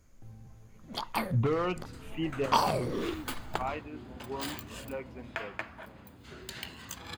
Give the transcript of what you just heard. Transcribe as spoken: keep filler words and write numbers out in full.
Birds feed their young. Spiders, worms, slugs and bugs.